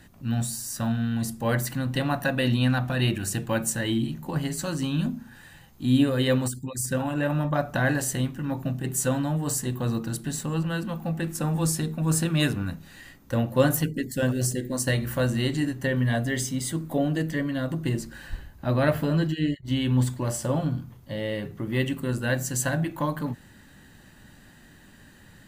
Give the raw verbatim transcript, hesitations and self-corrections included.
não são esportes que não tem uma tabelinha na parede. Você pode sair e correr sozinho. E, e a musculação, ela é uma batalha sempre, uma competição, não você com as outras pessoas, mas uma competição você com você mesmo, né? Então, quantas repetições você consegue fazer de determinado exercício com determinado peso? Agora, falando de, de musculação, é, por via de curiosidade, você sabe qual que é o